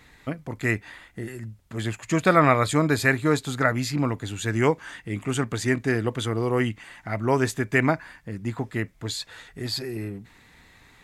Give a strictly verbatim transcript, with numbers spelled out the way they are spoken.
¿eh? Porque eh, pues escuchó usted la narración de Sergio, esto es gravísimo lo que sucedió, e incluso el presidente López Obrador hoy habló de este tema, eh, dijo que pues es... Eh,